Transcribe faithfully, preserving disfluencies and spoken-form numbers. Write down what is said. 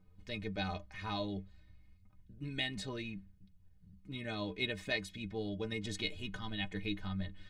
think about how mentally, you know, it affects people when they just get hate comment after hate comment.